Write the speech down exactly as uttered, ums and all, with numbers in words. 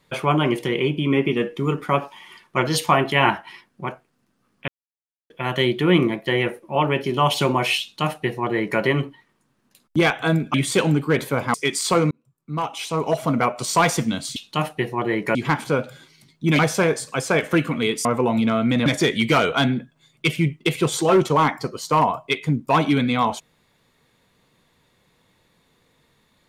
I was wondering if the A B, maybe the dual prop, but at this point, yeah, what are they doing? Like, they have already lost so much stuff before they got in. Yeah, and you sit on the grid for how it's so much, so often about decisiveness. Stuff before they got. You have to, you know, I say it's, I say it frequently. It's however long, you know, a minute. That's it. You go, and if you if you're slow to act at the start, it can bite you in the arse.